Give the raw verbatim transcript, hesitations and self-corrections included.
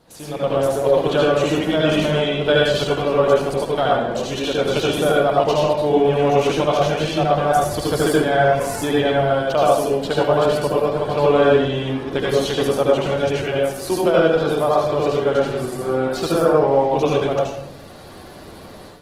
Natomiast odpowiedzialnie już uśmiechnęliśmy i wydaje się, że kontrolować to spotkanie. Oczywiście te trzeci set na początku nie może być o naszej myśli, natomiast sukcesywnie z biegiem czasu przejmowaliśmy z powrotem kontrolę i tego trzeciego seta wyciągnęliśmy, więc super, też jest ważne to, że wygraliśmy z trzy zero, bo dużo tych meczów.